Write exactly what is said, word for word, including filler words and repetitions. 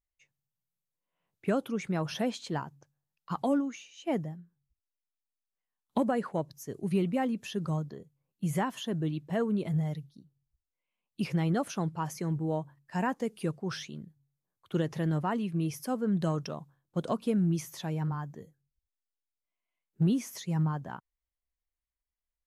Piotruś miał sześć lat, a Oluś siedem. Obaj chłopcy uwielbiali przygody i zawsze byli pełni energii. Ich najnowszą pasją było karate Kyokushin, które trenowali w miejscowym dojo pod okiem mistrza Yamady. Mistrz Yamada